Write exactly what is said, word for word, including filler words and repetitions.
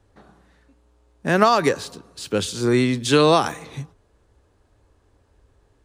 and August, especially July.